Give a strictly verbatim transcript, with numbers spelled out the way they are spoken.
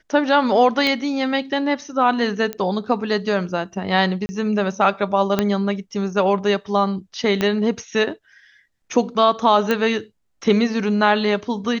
Tabii canım, orada yediğin yemeklerin hepsi daha lezzetli. Onu kabul ediyorum zaten. Yani bizim de mesela akrabaların yanına gittiğimizde orada yapılan şeylerin hepsi çok daha taze ve temiz ürünlerle yapıldığı